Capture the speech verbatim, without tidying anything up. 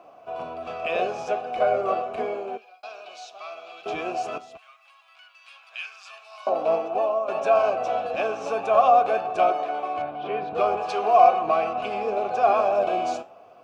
Is a cocoon asparagus the spunk? Is a wall a dad? Is a dog a duck? She's going to warm my ear, Dad, and